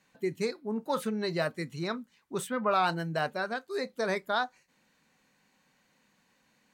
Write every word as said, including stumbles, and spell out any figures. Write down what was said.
थे, उनको सुनने जाते थे हम, उसमें बड़ा आनंद आता था। तो एक तरह का